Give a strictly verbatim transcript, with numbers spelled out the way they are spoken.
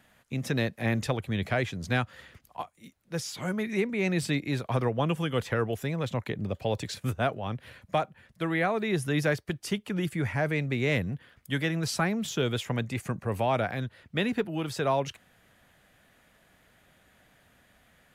internet and telecommunications. Now, uh, there's so many. The N B N is is either a wonderful thing or a terrible thing, and let's not get into the politics of that one. But the reality is these days, particularly if you have N B N, you're getting the same service from a different provider. And many people would have said, "I'll just..."